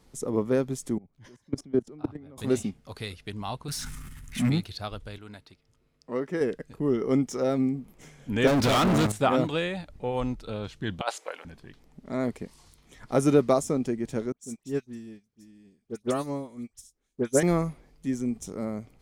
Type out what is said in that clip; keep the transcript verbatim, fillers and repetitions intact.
Aber wer bist du? Das müssen wir jetzt unbedingt ah, noch wissen. Ich? Okay, ich bin Markus. Ich spiele mhm. Gitarre bei Lunatic. Okay, cool. Und ähm, nebendran sitzt der ja. André und äh, spielt Bass bei Lunatic. Ah, okay. Also der Bass und der Gitarrist sind hier, die, die, der Drummer und der Sänger, die sind äh,